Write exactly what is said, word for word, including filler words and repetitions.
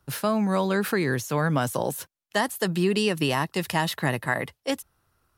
foam roller for your sore muscles. That's the beauty of the Active Cash credit card. It's